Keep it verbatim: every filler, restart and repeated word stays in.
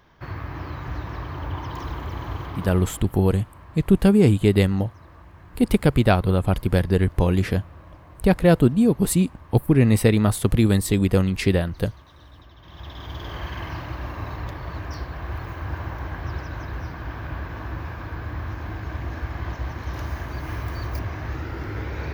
Gli dà lo stupore e tuttavia gli chiedemmo: che ti è capitato da farti perdere il pollice? Ti ha creato Dio così oppure ne sei rimasto privo in seguito a un incidente?